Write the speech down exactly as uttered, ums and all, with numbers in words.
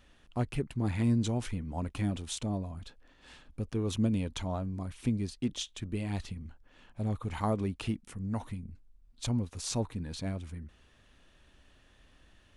I kept my hands off him on account of Starlight, but there was many a time my fingers itched to be at him, and I could hardly keep from knocking some of the sulkiness out of him.